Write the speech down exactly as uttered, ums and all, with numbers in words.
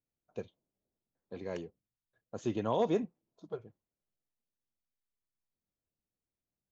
el gallo. Así que no, bien, súper bien.